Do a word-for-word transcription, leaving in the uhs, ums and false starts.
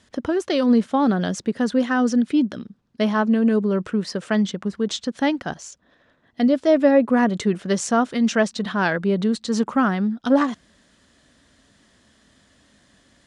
Suppose they only fawn on us because we house and feed them. They have no nobler proofs of friendship with which to thank us. And if their very gratitude for this self-interested hire be adduced as a crime, alas!